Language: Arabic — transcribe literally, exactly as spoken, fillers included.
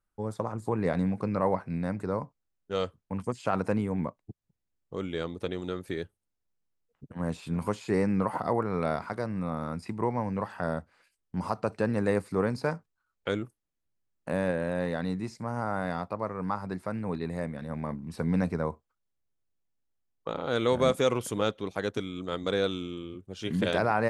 هو صباح الفل يعني، ممكن نروح ننام كده اهو اه. ونخش على تاني يوم بقى. قول لي يا عم، تاني يوم نعمل فيه ايه؟ ماشي، نخش ايه، نروح اول حاجة ن- نسيب روما ونروح آه، المحطة التانية اللي هي فلورنسا. حلو. آه يعني دي اسمها يعتبر معهد الفن والإلهام، يعني هم مسمينها كده اهو. ما اللي هو بقى يعني فيها الرسومات والحاجات المعمارية الفشيخة بيتقال يعني.